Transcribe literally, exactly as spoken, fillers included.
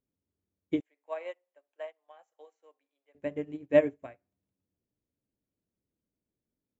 If required, the plan must also be independently verified.